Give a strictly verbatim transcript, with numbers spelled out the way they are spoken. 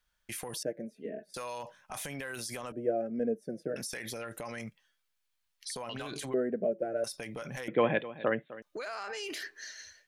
four seconds yet. So I think there's gonna be uh, minutes in certain stages that are coming. So I'm not too worried about that aspect. But hey, go ahead. Go ahead. Sorry, sorry. Well, I mean,